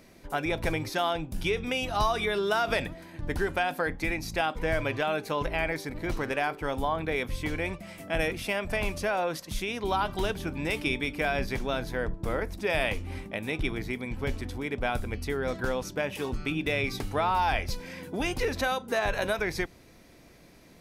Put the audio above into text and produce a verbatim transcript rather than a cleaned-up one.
On the upcoming song, Give Me All Your Lovin'. The group effort didn't stop there. Madonna told Anderson Cooper that after a long day of shooting and a champagne toast, she locked lips with Nicki because it was her birthday. And Nicki was even quick to tweet about the Material Girl special B-Day surprise. We just hope that another surprise